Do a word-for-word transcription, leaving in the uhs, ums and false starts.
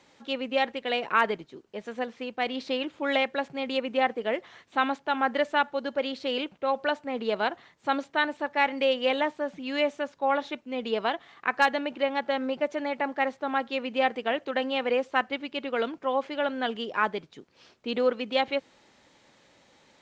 വിദ്യാർത്ഥികളെ ആദരിച്ചു. S S L C പരീക്ഷയിൽ ഫുൾ എ പ്ലസ് നേടിയ വിദ്യാർത്ഥികൾ, സമസ്ത മദ്രസ പൊതുപരീക്ഷയിൽ ടോപ്പ് പ്ലസ് നേടിയവർ, സംസ്ഥാന സർക്കാരിന്റെ L S S U S S scholarship നേടിയവർ, അക്കാദമിക് രംഗത്ത് മികച്ച നേട്ടം കരസ്ഥമാക്കിയ വിദ്യാർത്ഥികൾ തുടങ്ങിയവരെ സർട്ടിഫിക്കറ്റുകളും ട്രോഫികളും നൽകി ആദരിച്ചു. തിരൂർ വിദ്യാഭ്യാസ